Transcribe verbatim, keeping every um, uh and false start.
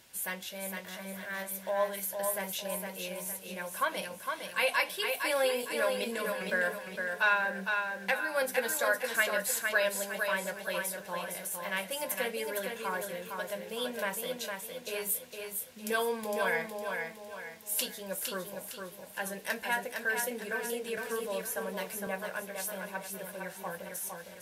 ascension, and as all this ascension is, you know, coming. I, I keep feeling, you know, mid-November, um, everyone's going to start kind of scrambling to find a place with all this, and I think it's going to be really positive, but the main message is, is no more seeking approval. As an empathic person, you don't need the approval of someone that can never understand how beautiful your heart is.